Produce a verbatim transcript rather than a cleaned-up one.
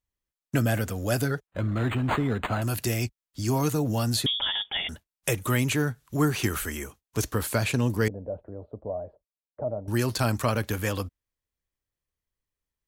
No matter the weather, emergency, or time of day, you're the ones who... At Grainger, we're here for you with professional-grade industrial supplies. Count on real-time product availability.